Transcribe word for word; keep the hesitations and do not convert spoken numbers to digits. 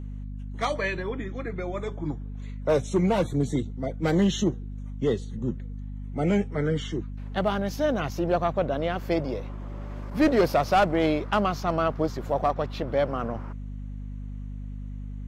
How by the would would be what kuno? Uh, some nice, me see. My my shoe. Yes, good. My my shoe. Eba ne say na se bi akwa dani afedie. Videos asabre amasama post for akwa chi be ma no.